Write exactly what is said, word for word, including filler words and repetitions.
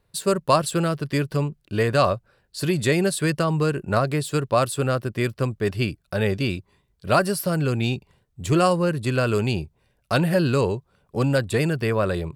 శ్వర్ పార్శ్వనాథ తీర్థం లేదా శ్రీ జైన శ్వేతాంబర్ నాగేశ్వర్ పార్శ్వనాథ తీర్థం పెధి అనేది రాజస్థాన్ లోని ఝలావర్ జిల్లాలోని అన్హెల్ లో ఉన్న జైన దేవాలయం.